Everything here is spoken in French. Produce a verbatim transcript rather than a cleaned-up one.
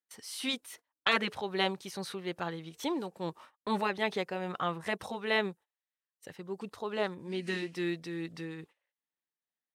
suite à des problèmes qui sont soulevés par les victimes. Donc, on, on voit bien qu'il y a quand même un vrai problème. Ça fait beaucoup de problèmes, mais de, de, de, de,